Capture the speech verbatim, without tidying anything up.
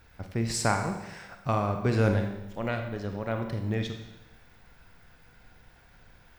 cà phê sáng. À, bây giờ này, Võ Nam, bây giờ Võ Nam có thể nêu cho